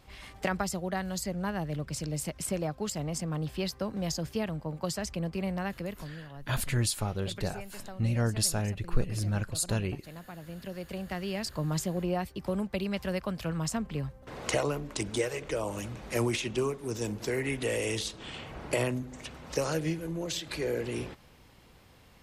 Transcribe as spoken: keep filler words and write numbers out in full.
Trump asegura no ser nada de lo que se le, se le acusa en ese manifiesto. Me asociaron con cosas que no tienen nada que ver conmigo. After his father's death, Nadar decided to quit his medical studies. Para dentro de treinta días, con más seguridad y con un perímetro de control más amplio. Tell him to get it going, and we should do it within thirty days, and they'll have even more security.